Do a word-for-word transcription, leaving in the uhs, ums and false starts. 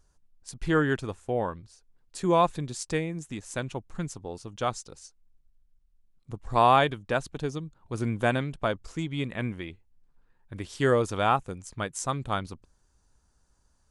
superior to the forms, too often disdains the essential principles of justice. The pride of despotism was envenomed by plebeian envy, and the heroes of Athens might sometimes